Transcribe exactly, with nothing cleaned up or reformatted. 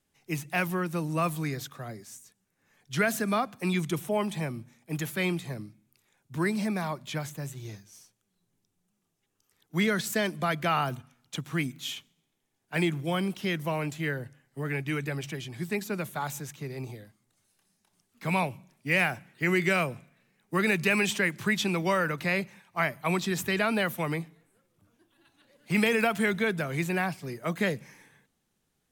is ever the loveliest Christ. Dress him up and you've deformed him and defamed him. Bring him out just as he is. We are sent by God to preach. I need one kid volunteer, and we're gonna do a demonstration. Who thinks they're the fastest kid in here? Come on, yeah, here we go. We're gonna demonstrate preaching the word, okay? All right, I want you to stay down there for me. He made it up here good though, he's an athlete. Okay,